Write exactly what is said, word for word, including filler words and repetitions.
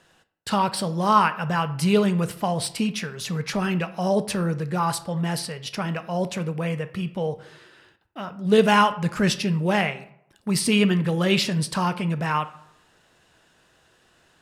talks a lot about dealing with false teachers who are trying to alter the gospel message, trying to alter the way that people uh, live out the Christian way. We see him in Galatians talking about